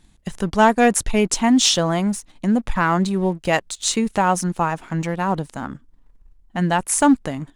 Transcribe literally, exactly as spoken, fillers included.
If the blackguards pay ten shillings in the pound, you will get two thousand five hundred out of them, and that's something.